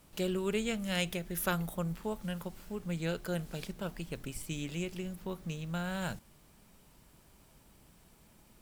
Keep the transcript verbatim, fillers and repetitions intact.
แกรู้ได้ยังไงแกไปฟังคนพวกนั้นเขาพูดมาเยอะเกินไปหรือเปล่าแกอย่าไปซีเรียสเรื่องพวกนี้มาก